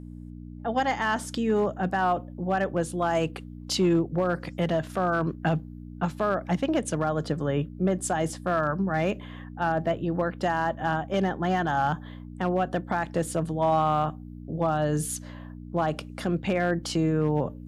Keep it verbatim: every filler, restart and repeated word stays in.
I want to ask you about what it was like to work at a firm, a, a firm, I think it's a relatively mid-sized firm, right, uh, that you worked at uh, in Atlanta, and what the practice of law was like compared to